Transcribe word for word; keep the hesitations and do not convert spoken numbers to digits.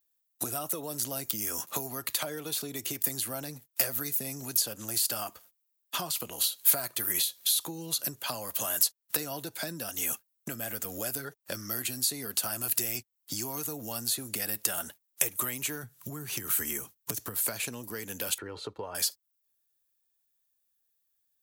Without the ones like you, who work tirelessly to keep things running, everything would suddenly stop. Hospitals, factories, schools, and power plants, they all depend on you. No matter the weather, emergency, or time of day, you're the ones who get it done. At Grainger, we're here for you with professional-grade industrial supplies.